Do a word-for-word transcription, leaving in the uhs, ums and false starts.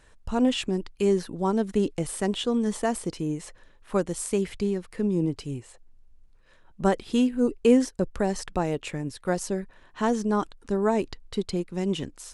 punishment is one of the essential necessities for the safety of communities. But he who is oppressed by a transgressor has not the right to take vengeance.